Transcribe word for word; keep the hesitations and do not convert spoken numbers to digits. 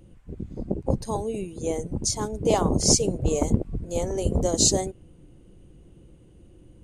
不同语言、腔调、性别、年龄的声音